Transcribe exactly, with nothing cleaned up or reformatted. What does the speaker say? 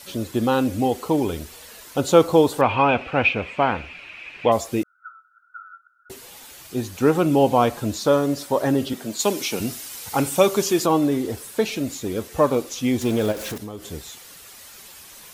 demand more cooling and so calls for a higher pressure fan, whilst the is driven more by concerns for energy consumption and focuses on the efficiency of products using electric motors.